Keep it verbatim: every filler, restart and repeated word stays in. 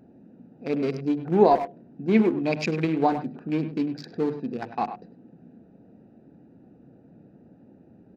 And as they grew up, they would naturally want to create things close to their heart.